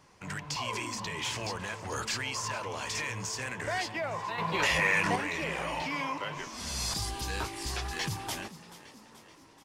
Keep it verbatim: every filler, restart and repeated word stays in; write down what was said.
T V station, four network, three satellites, ten senators. Thank you. Thank you. And Thank radio. You. Thank you.